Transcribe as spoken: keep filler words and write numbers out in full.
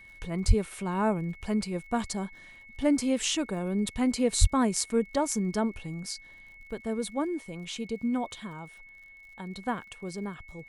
Plenty of flour and plenty of butter, plenty of sugar and plenty of spice for a dozen dumplings, but there was one thing she did not have, and that was an apple.